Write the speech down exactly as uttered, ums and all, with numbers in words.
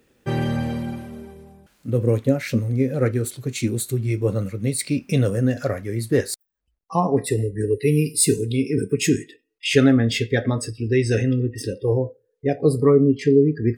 Доброго дня, шановні радіослухачі, у студії Богдан Рудницький і новини Радіо СБС. А у цьому бюлетені сьогодні і ви почуєте. Щонайменше п'ятнадцять людей загинули після того, як озброєний чоловік